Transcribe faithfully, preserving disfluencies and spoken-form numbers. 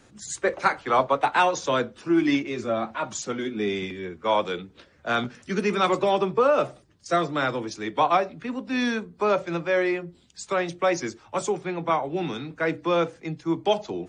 spectacular, but the outside truly is a absolutely garden. Um, you could even have a garden birth. Sounds mad, obviously, but I, people do birth in a very strange places. I saw a thing about a woman gave birth into a bottle.